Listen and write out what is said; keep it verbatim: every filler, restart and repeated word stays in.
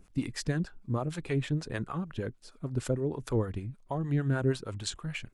The extent, modifications, and objects of the federal authority are mere matters of discretion.